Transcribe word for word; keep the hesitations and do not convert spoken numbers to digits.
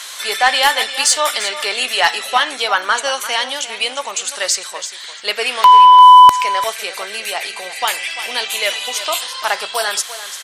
Propietaria del piso en el que Livia y Juan llevan más de doce años viviendo con sus tres hijos. Le pedimos que negocie con Livia y con Juan un alquiler justo para que puedan